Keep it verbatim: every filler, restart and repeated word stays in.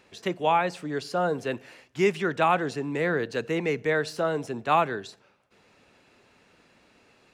Take wives for your sons and give your daughters in marriage that they may bear sons and daughters.